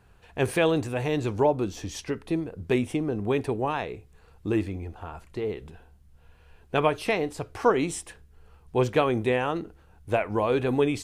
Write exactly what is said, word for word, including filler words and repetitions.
and fell into the hands of robbers who stripped him, beat him, and went away, leaving him half dead. Now by chance, a priest was going down that road, and when he